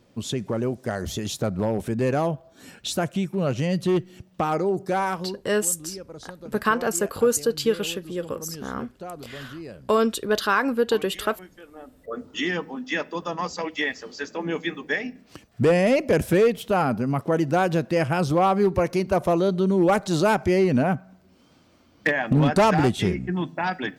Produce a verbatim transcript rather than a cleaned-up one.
não sei qual é o cargo, se é estadual ou federal, está aqui com a gente, parou o carro. Ist bekannt als der größte tierische Virus. Ja. Und übertragen wird er durch Tröpfchen. Bom dia, bom dia a toda a nossa audiência. Vocês estão me ouvindo bem? Bem, perfeito, tá. Tem uma qualidade até razoável para quem está falando no WhatsApp aí, né? É, no, no WhatsApp tablet. E no tablet.